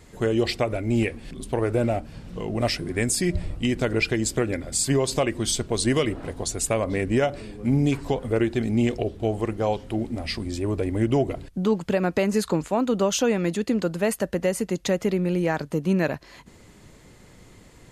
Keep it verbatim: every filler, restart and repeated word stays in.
koja još tada nije sprovedena u našoj evidenciji i ta greška je ispravljena. Svi ostali koji su se pozivali preko sredstava medija, niko, verujte mi, nije opovrgao tu našu izjavu da imaju duga. Dug prema penzijskom fondu došao je međutim do dvesta pedeset četiri milijarde dinara.